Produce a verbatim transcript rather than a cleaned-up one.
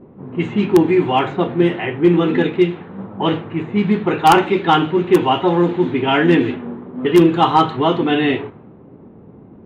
किसी को भी व्हाट्सएप में एडमिन बन करके और किसी भी प्रकार के कानपुर के वातावरण को बिगाड़ने में यदि उनका हाथ हुआ तो मैंने